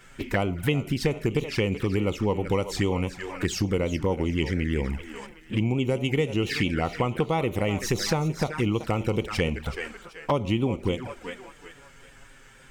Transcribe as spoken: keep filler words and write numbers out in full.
al ventisette per cento della sua popolazione, che supera di poco i dieci milioni. L'immunità di gregge oscilla a quanto pare fra il sessanta e l'ottanta per cento. Oggi dunque